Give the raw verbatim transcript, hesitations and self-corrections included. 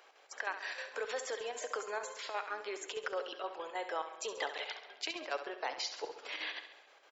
Profesor językoznawstwa angielskiego i ogólnego. Dzień dobry. Dzień dobry Państwu.